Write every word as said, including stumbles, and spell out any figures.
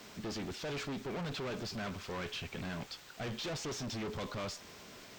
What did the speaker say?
busy with Fetish Week, but wanted to write this now before I chicken out. I've just listened to your podcast,